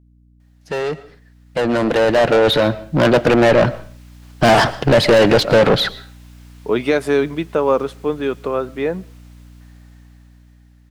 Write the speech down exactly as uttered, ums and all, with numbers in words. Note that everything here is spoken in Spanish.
Sí, el nombre de la rosa, no es la primera. Ah, la ciudad de los perros. Oiga, ese invitado ha respondido todas bien.